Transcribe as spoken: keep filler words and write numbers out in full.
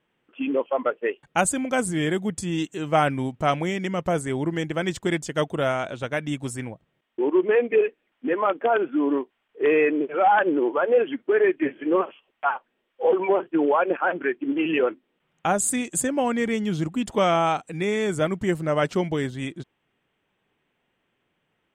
tinofamba sei. Asi mungazive here kuti vanhu pamwe nemapazi ehurumende vane chikwereti chakakura zvakadii kuzinwa? Hurumende nemakanzuru eh, nevanhu vane zvikwereti zvinosvika almost one hundred million. Asi semaonero enyu zviri kuitwa neZANU P F navachombo izvi